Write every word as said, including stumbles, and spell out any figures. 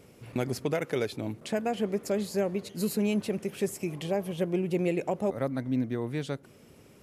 Na gospodarkę leśną. Trzeba, żeby coś zrobić z usunięciem tych wszystkich drzew, żeby ludzie mieli opał. Radna gminy Białowieża.